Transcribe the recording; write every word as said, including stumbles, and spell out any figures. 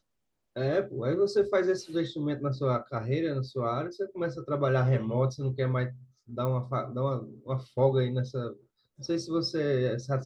É, pô, aí você faz esse investimento na sua carreira, na sua área, você começa a trabalhar remoto, você não quer mais dar uma, fa- dar uma, uma folga aí nessa. Não sei se você é